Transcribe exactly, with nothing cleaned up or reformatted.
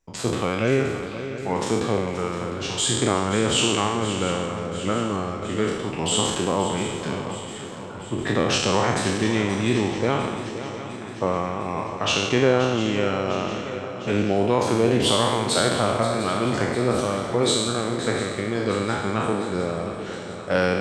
واصلها إليا وواصلها ل- لشخصيتي العملية في سوق العمل. آه، لما كبرت واتوظفت بقى وبقيت آه، المفروض كده أشطر واحد في الدنيا مدير وبتاع. فعشان كده يعني آه، الموضوع في بالي بصراحة من ساعتها لحد ما قابلتك كده، فكويس إن أنا قابلتك يمكن نقدر إن إحنا ناخد آه،